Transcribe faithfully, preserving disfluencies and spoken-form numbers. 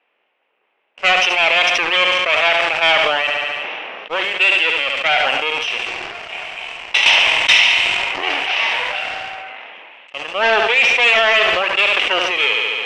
catching that extra rip if I happen to have one. Well, you did give me a fat one, didn't you? And the more obese they are, the more difficult it is.